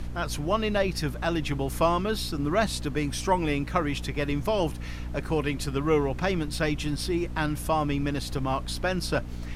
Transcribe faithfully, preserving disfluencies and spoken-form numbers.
That's one in eight of eligible farmers, and the rest are being strongly encouraged to get involved, according to the Rural Payments Agency and Farming Minister Mark Spencer.